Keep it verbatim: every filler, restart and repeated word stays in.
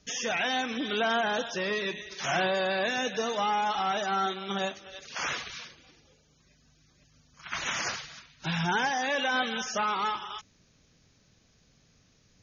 عملت عدوانها هاي الأنصار